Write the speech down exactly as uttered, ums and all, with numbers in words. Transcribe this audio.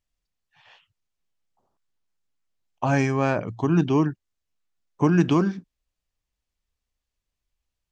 ايوه، كل دول كل دول